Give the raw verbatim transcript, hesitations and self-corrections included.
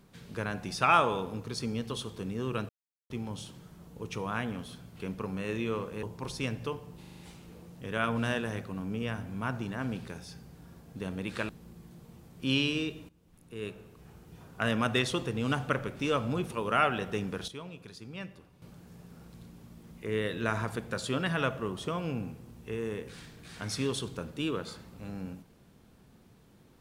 garantizado un crecimiento sostenido durante los últimos ocho años, que en promedio es dos por ciento, era una de las economías más dinámicas de América Latina. Y eh, además de eso tenía unas perspectivas muy favorables de inversión y crecimiento. Eh, las afectaciones a la producción eh, han sido sustantivas. En,